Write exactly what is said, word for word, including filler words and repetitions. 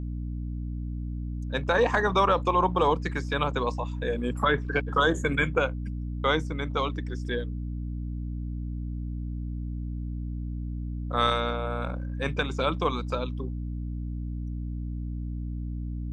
انت اي حاجه في دوري ابطال اوروبا لو قلت كريستيانو هتبقى صح، يعني كويس كويس ان انت كويس ان انت قلت كريستيانو. آه... انت اللي سالته ولا اللي سالته؟